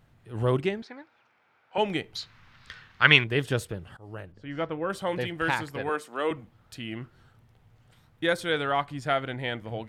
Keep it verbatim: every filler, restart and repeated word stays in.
Road games, you mean? Home games. I mean, they've just been horrendous. So you've got the worst home they've team versus the worst road team. Yesterday, the Rockies have it in hand the whole